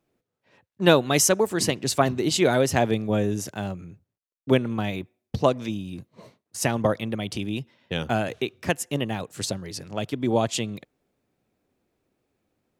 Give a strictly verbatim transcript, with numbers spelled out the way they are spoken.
No, my subwoofer sang just fine. The issue I was having was um, when my plug the soundbar into my T V, yeah. uh, it cuts in and out for some reason. Like you'll be watching